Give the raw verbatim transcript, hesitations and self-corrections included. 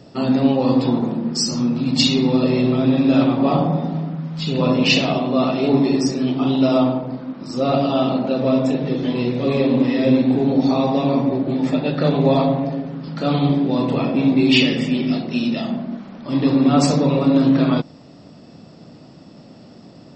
ranar wato saudi cewa ranar laraba cewa insha Allah a yau da izinin Allah za a gabatar da ƙwararren bayani ko muhadara ko kuma faɗakarwa kan wato abin da ya shafi aqida wanda munasaban wannan karatu